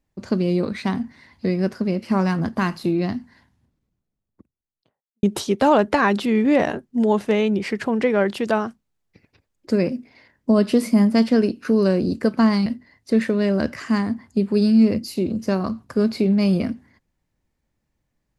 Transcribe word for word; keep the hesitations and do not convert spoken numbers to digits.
特别友善，有一个特别漂亮的大剧院。你提到了大剧院，莫非你是冲这个而去的？对，我之前在这里住了一个半月，就是为了看一部音乐剧，叫《歌剧魅影》。